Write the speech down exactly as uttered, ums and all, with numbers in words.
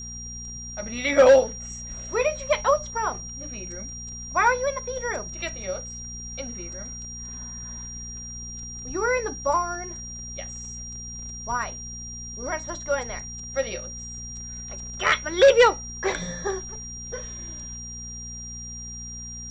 I've been eating oats. Where did you get oats from? The feed room. Why were you in the feed room? To get the oats. In the feed room. You were in the barn? Yes. Why? We weren't supposed to go in there. For the oats. I can't believe you!